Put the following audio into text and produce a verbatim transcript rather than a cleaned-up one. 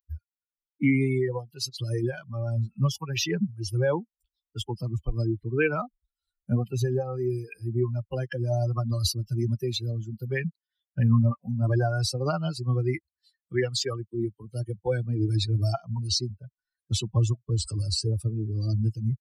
I llavors ella, no es coneixien, només de veu, d'escoltar-nos per Ràdio Tordera. Llavors ella hi havia una pleca allà davant de la sabateria mateixa de l'Ajuntament, en una, una ballada de sardanes, i em va dir aviam si jo li podia portar aquest poema, i li vaig gravar amb una cinta, que suposo pues, que la seva família l'han de tenir.